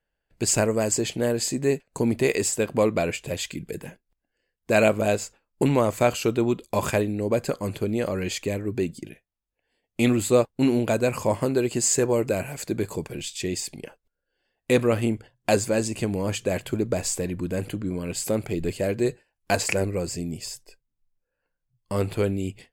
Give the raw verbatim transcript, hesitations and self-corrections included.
به سر و وضعش نرسیده کمیته استقبال براش تشکیل بدن. در عوض اون موفق شده بود آخرین نوبت آنتونی آرایشگر رو بگیره. این روزا اون اونقدر خواهان داره که سه بار در هفته به کوپرز چیس میاد. ابراهیم از وضعی که موهاش در طول بستری بودن تو بیمارستان پیدا کرده اصلا راضی نیست. آنتونی